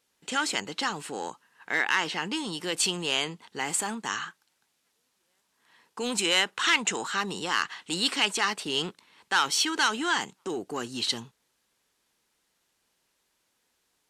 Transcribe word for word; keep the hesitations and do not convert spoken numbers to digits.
挑选的丈夫而爱上另一个青年莱桑达。公爵判处哈米亚离开家庭，到修道院度过一生。